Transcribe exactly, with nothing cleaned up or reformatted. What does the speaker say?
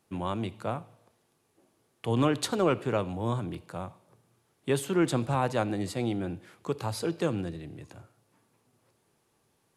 뭐합니까? 돈을 천억을 필요하면 뭐합니까? 예수를 전파하지 않는 인생이면 그거 다 쓸데없는 일입니다.